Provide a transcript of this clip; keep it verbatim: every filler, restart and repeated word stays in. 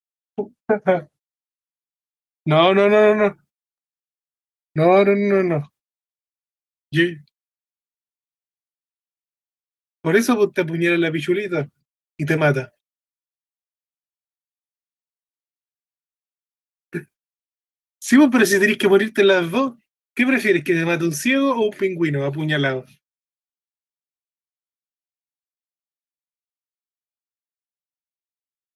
No, no, no, no, no. No, no, no, no. Yo por eso, pues, te apuñala la pichulita y te mata. Sí, pues, pero si tenés que morirte en las dos, ¿qué prefieres? ¿Que te mate un ciego o un pingüino apuñalado?